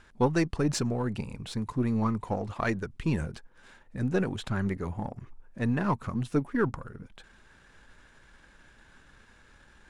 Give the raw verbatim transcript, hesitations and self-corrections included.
Well, they played some more games, including one called Hide the Peanut, and then it was time to go home. And now comes the queer part of it.